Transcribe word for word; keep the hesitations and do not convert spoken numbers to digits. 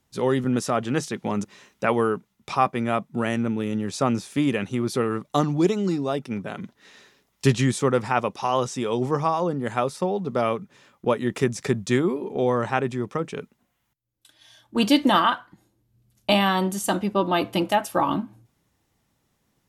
or even misogynistic ones that were popping up randomly in your son's feed, and he was sort of unwittingly liking them. Did you sort of have a policy overhaul in your household about what your kids could do, or how did you approach it? We did not. And some people might think that's wrong.